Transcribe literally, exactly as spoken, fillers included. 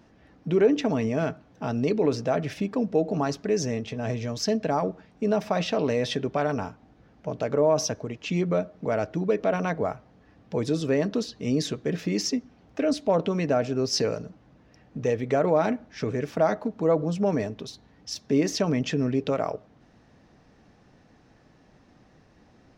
Durante a manhã, a nebulosidade fica um pouco mais presente na região central e na faixa leste do Paraná, Ponta Grossa, Curitiba, Guaratuba e Paranaguá, pois os ventos, em superfície, transportam umidade do oceano. Deve garoar, chover fraco por alguns momentos, especialmente no litoral.